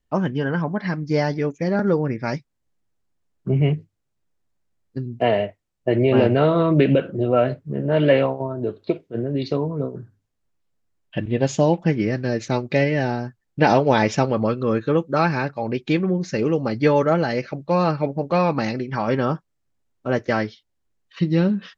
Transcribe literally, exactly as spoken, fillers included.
Ủa hình như là nó không có tham gia vô cái đó luôn thì phải. Ừ hứ. Ừ. À, hình như là Mà nó bị bệnh như vậy nên nó leo được chút rồi nó đi xuống luôn. hình như nó sốt hay gì anh ơi, xong cái à, nó ở ngoài, xong rồi mọi người cái lúc đó hả còn đi kiếm nó muốn xỉu luôn, mà vô đó lại không có không không có mạng điện thoại nữa. Ôi là trời. Nhớ.